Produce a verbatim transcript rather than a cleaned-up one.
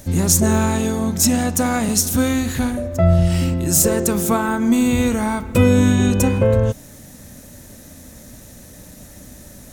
Я знаю, где-то есть выход из этого мира пыток.